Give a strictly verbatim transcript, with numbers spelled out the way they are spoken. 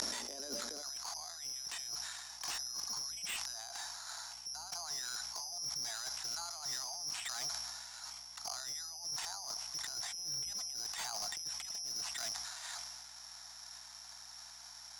and it's going to require you to, to reach that, not on your own merits and not on your own strength or your own talent, because he's giving you the talent, he's giving you the strength.